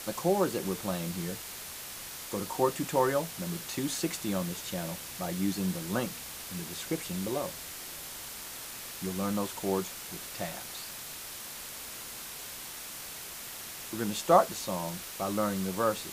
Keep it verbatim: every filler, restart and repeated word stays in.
the chords that we're playing here, go to chord tutorial number two sixty on this channel by using the link in the description below. You'll learn those chords with tabs. We're going to start the song by learning the verses.